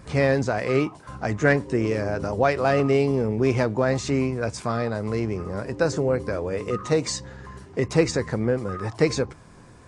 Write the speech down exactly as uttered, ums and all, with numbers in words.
Cans I ate. I drank the, uh, the White Lightning and we have guanxi, that's fine, I'm leaving. You know, it doesn't work that way. It takes, it takes a commitment. It takes a